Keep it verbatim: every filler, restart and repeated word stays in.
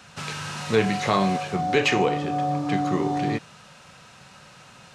They become habituated to cruelty.